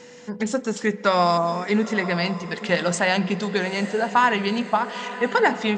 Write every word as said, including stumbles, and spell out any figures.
È sotto scritto: "Inutile che menti perché lo sai anche tu che non hai niente da fare, vieni qua." E poi alla fin